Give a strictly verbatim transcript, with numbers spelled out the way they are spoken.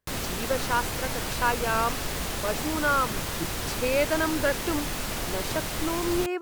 जीवशास्त्रकक्षायां पशूनाम् उच्छेदनं द्रष्टुं न शक्नोम्येव।